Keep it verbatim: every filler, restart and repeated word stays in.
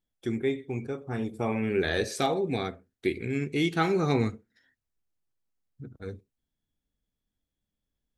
chung kết World Cup hai không không sáu mà tuyển Ý thắng phải không ạ? Ừ.